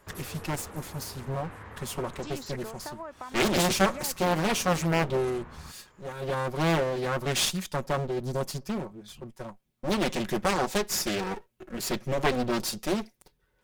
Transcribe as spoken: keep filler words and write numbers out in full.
efficaces offensivement que sur leur capacité défensive. Ce qui est un vrai changement de... Il y a, il y a un vrai, euh, il y a un vrai shift en termes de, d'identité euh, sur le terrain. Oui, mais quelque part, en fait, c'est euh, cette nouvelle identité